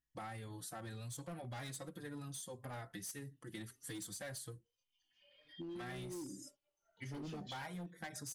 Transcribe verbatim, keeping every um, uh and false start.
mobile, sabe? Ele lançou pra mobile, só depois ele lançou pra P C, porque ele fez sucesso. Hum. Mas o jogo mobile que faz